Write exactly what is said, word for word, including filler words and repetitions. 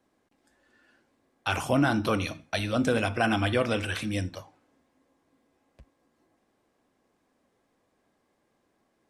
Arjona Antonio, ayudante de la Plana Mayor del Regimiento.